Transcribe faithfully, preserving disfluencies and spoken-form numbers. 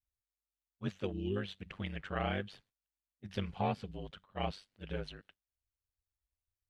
With the wars between the tribes, it's impossible to cross the desert.